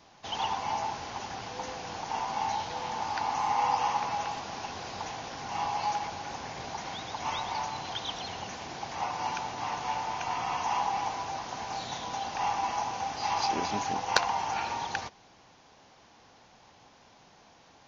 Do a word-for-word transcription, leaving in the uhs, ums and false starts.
See you soon.